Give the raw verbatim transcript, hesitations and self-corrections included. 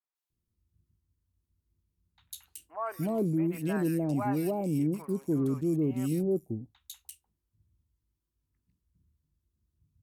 Mọ́ọ̀lù Maryland wà ní Ìkòròdú Road ní Èkó.